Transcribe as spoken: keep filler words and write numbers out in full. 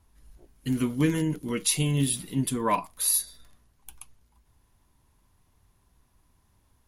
And the women were changed into rocks.